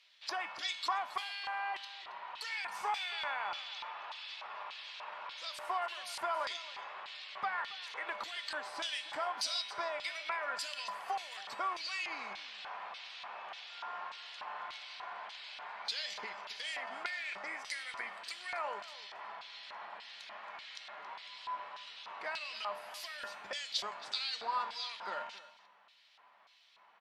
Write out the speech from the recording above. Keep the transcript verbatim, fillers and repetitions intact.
J P Crawford, Grand Slam! The Farmers Philly, back into Quaker City, comes up big, and the Mariners have a four two lead. J P, man, he's gonna be thrilled. Got on the first pitch from Taijuan Walker.